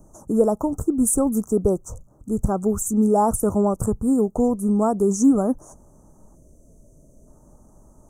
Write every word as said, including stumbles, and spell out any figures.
et de la contribution du Québec. Des travaux similaires seront entrepris au cours du mois de juin.